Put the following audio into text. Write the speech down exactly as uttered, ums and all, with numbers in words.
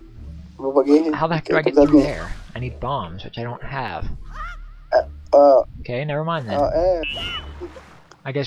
How the heck do I get through there? I need bombs, which I don't have. Uh, okay, never mind then. Uh, I guess